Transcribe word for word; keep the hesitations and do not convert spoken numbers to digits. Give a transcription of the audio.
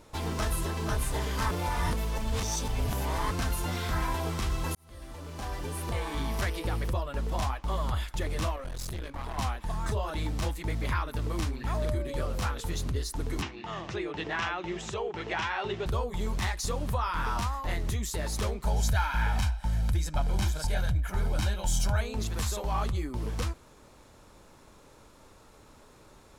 Frankie got me falling apart, uh Jackie Laura stealing my heart. Claudine Wolf, you make me howl at the moon. Laguna, you're the finest fish in this lagoon. Cleo denial, you so beguile, even though you act so vile. And Deuce has stone cold style. These are my moves, my skeleton crew. A little strange, but so are you.